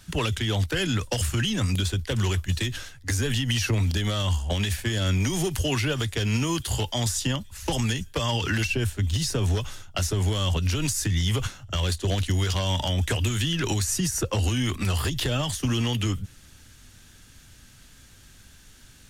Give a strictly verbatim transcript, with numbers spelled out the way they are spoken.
Pour la clientèle orpheline de cette table réputée, Xavier Bichon démarre en effet un nouveau projet avec un autre ancien formé par le chef Guy Savoy, à savoir John Selive, un restaurant qui ouvrira en cœur de ville au six rue Ricard sous le nom de